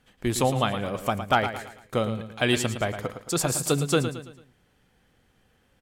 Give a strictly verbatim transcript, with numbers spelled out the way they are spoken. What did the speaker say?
比如说买了范戴克跟艾利森贝克，这才是真正